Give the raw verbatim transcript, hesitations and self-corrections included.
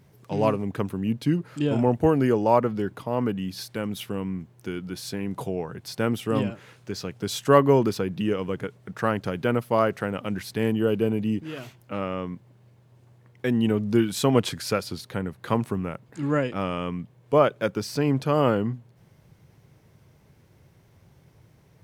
A lot of them come from YouTube. Yeah. But more importantly, a lot of their comedy stems from the, the same core. It stems from yeah. this like this struggle, this idea of like a, trying to identify, trying to understand your identity. Yeah. Um, and, you know, there's so much success has kind of come from that. Right. Um, but at the same time,